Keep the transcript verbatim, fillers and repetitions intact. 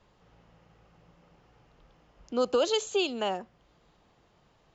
ну тоже сильная